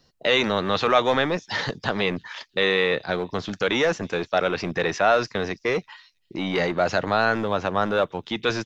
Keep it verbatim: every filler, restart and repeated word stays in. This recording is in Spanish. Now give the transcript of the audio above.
Ey, no, no solo hago memes, también eh, hago consultorías, entonces para los interesados, que no sé qué, y ahí vas armando, vas armando de a poquito.